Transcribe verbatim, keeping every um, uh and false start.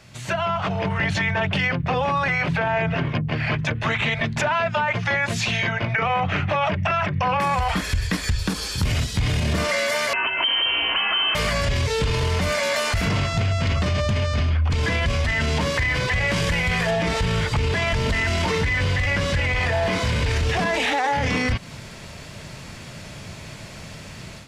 The reason I keep believing to breaking it down like this, you know. Oh, oh, oh.